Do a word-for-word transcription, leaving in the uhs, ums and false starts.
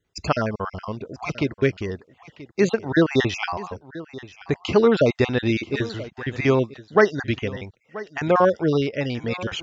time around, Wicked Wicked isn't really a genre. The killer's identity is revealed right in the beginning, and there aren't really any major